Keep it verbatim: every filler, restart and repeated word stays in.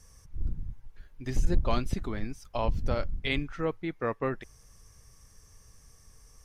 This is a consequence of the entropy property.